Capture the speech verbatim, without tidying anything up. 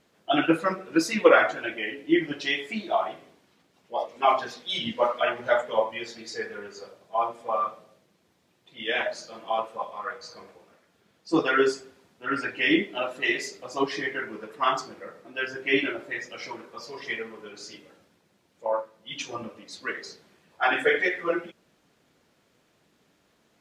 and a different receiver action again, e to the j phi I, well, not just e, but I would have to obviously say there is a alpha tx and alpha rx component. So there is there is a gain and a phase associated with the transmitter, and there's a gain and a phase associated with the receiver for each one of these rays. And if I take twenty